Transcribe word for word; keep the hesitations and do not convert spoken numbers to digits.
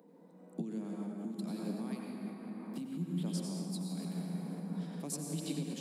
Oder Blut allgemein, wie Blutplasma und so weiter. Was ein wichtiger